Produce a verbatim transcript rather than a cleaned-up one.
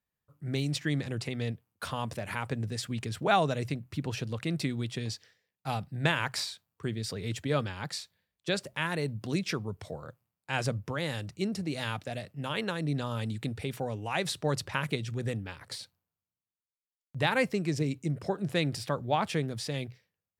mainstream entertainment comp that happened this week as well that I think people should look into, which is uh, Max, previously H B O Max, just added Bleacher Report as a brand into the app that at nine ninety-nine you can pay for a live sports package within Max. That I think is a important thing to start watching, of saying,